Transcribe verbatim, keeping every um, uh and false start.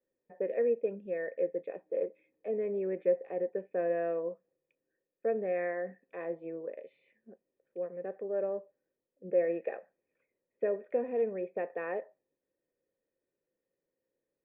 everything here is adjusted, and then you would just edit the photo from there as you wish. Let's warm it up a little. There you go. So let's go ahead and reset that.